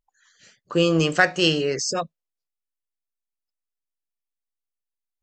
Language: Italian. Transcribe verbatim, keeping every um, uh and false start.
Quindi, infatti, so.